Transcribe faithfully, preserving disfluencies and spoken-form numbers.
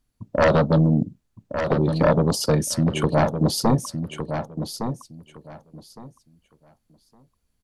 arabanın tabii ki araba sayısının çok artması, çok artması, çok artması, çok artması.